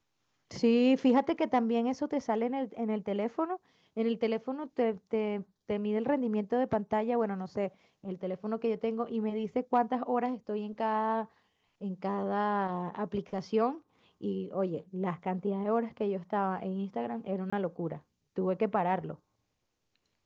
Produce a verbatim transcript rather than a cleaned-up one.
Sí, fíjate que también eso te sale en el, en el teléfono. En el teléfono te, te, te mide el rendimiento de pantalla, bueno, no sé, el teléfono que yo tengo y me dice cuántas horas estoy en cada, en cada aplicación. Y oye, las cantidades de horas que yo estaba en Instagram era una locura. Tuve que pararlo.